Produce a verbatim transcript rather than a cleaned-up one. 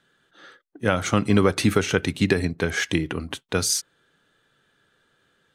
ja schon innovative Strategie dahinter steht und das